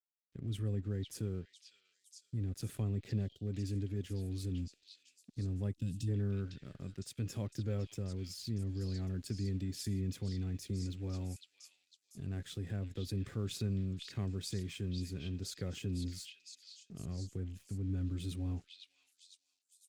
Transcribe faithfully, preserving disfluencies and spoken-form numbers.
it was really great to, you know, to finally connect with these individuals and, you know, like that dinner uh, that's been talked about. Uh, I was, you know, really honored to be in D C in twenty nineteen as well and actually have those in-person conversations and discussions uh, with with members as well.